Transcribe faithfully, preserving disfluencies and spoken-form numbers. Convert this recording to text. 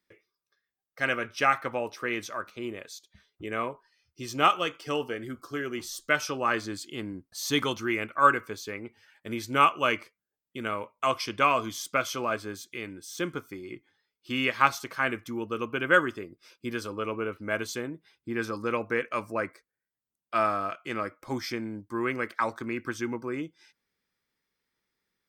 kind of a jack of all trades arcanist, you know? He's not like Kilvin, who clearly specializes in sigildry and artificing, and he's not like, you know, Alk-Shadal, who specializes in sympathy. He has to kind of do a little bit of everything. He does a little bit of medicine. He does a little bit of like, uh, you know, like potion brewing, like alchemy, presumably.